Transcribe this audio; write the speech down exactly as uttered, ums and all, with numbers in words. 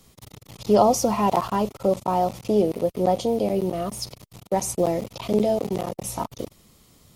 He also had a high-profile feud with legendary masked wrestler Kendo Nagasaki.